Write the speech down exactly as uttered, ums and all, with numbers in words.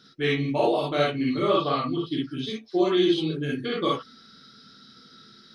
wegen Bauarbeiten im Hörsaal muss die Physikvorlesung in den Hilbert